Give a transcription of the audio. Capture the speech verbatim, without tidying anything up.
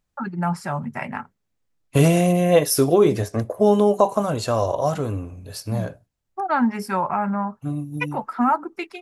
食べて直しちゃおうみたいな。ええ、すごいですね。効能がかなりじゃああるんですうん。ね。そうなんですよ。あの、うん。結構科学的